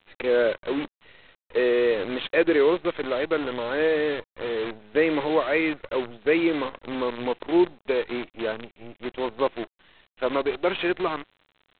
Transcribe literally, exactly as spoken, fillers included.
فيها قوي، مش قادر يوظف اللعيبه اللي معاه زي ما هو عايز او زي ما المفروض يعني يتوظفوا، فما بيقدرش يطلع